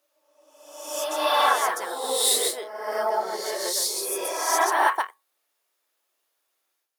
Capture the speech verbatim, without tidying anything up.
要讲故事，跟我们这个世界相反。